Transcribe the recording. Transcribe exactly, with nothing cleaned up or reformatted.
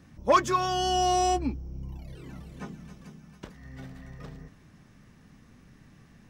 هجوم!